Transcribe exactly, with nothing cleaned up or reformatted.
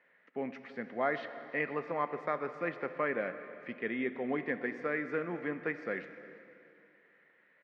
pontos percentuais em relação à passada sexta-feira. Ficaria com oitenta e seis a noventa e seis.